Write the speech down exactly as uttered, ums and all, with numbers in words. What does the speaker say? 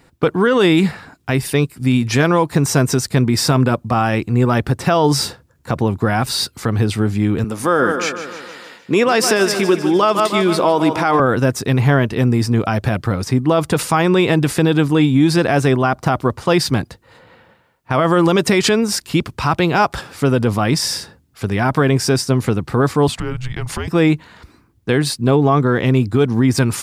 But really, I think the general consensus can be summed up by Nilay Patel's couple of graphs from his review in The Verge. Nilay says he would love to use all the power that's inherent in these new iPad Pros. He'd love to finally and definitively use it as a laptop replacement. However, limitations keep popping up for the device, for the operating system, for the peripheral strategy, and frankly, there's no longer any good reason